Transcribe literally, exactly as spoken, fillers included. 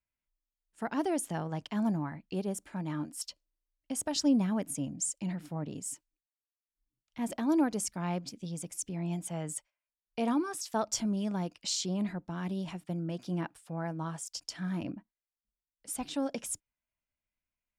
For others, though, like Eleanor, it is pronounced, especially now, it seems, in her forties. As Eleanor described these experiences, it almost felt to me like she and her body have been making up for lost time. Sexual experiences